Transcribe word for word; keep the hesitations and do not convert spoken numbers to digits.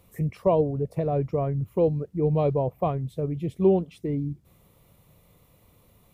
control the Tello drone from your mobile phone. So we just launch the